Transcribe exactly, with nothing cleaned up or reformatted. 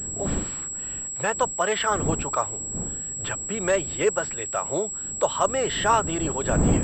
उफ, मैं तो परेशान हो चुका हूँ। जब भी मैं ये बस लेता हूँ तो हमेशा देरी हो जाती है।